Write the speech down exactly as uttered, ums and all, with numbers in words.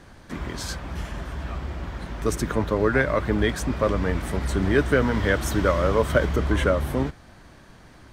ist. Dass die Kontrolle auch im nächsten Parlament funktioniert. Wir haben im Herbst wieder Eurofighter-Beschaffung.